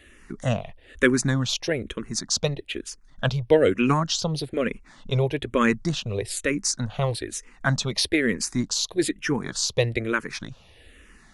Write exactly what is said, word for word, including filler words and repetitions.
heir, there was no restraint on his expenditures, and he borrowed large sums of money in order to buy additional estates and houses and to experience the exquisite joy of spending lavishly.